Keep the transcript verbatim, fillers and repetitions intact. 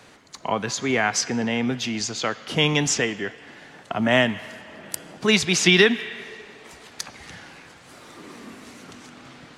All this we ask in the name of Jesus, our King and Savior. Amen. Please be seated.